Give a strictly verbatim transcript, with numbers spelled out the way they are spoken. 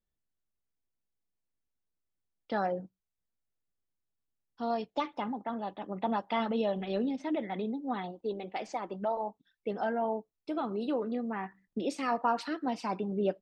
Trời, thôi chắc chắn một trăm là một trăm là cao. Bây giờ nếu như xác định là đi nước ngoài thì mình phải xài tiền đô, tiền euro, chứ còn ví dụ như mà nghĩ sao qua Pháp mà xài tiền Việt